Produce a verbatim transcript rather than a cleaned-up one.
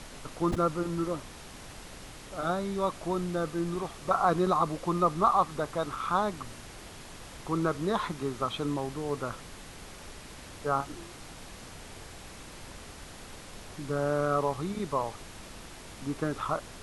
كنا بنروح، ايوه كنا بنروح بقى نلعب وكنا بنقف، ده كان حجز، كنا بنحجز عشان الموضوع ده يعني. ده رهيبة، دي كانت حق